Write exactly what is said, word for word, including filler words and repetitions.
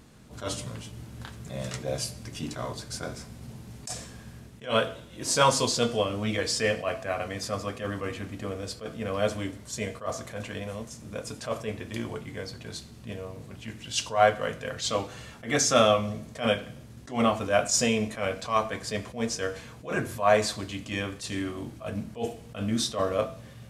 customers, and that's the key to all success. You know, it, it sounds so simple, and when you guys say it like that, I mean, it sounds like everybody should be doing this, but, you know, as we've seen across the country, you know, it's, that's a tough thing to do, what you guys are just, you know, what you described right there. So I guess um, kind of going off of that same kind of topic, same points there, what advice would you give to a, both a new startup